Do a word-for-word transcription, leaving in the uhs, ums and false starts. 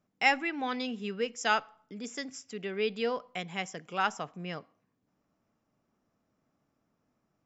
Every morning he wakes up, listens to the radio, and has a glass of milk.